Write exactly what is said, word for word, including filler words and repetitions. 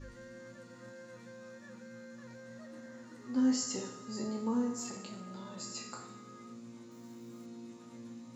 Настя занимается гимнастикой.